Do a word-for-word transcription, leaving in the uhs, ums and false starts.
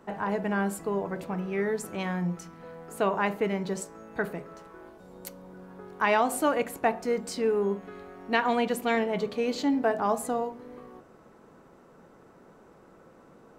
I have been out of school over twenty years, and so I fit in just perfect. I also expected to not only just learn an education, but also